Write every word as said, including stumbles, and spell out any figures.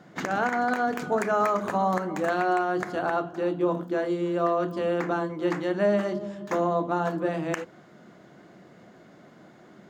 چشم خدا خان گشت عبد جخجهی آچه بنگ گلش با قلب